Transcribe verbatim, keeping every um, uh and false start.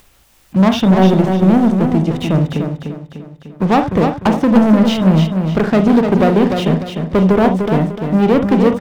Маше нравились смены с этой девчонкой. Вахты, особенно ночные, проходили куда легче, под дурацкие, нередко детские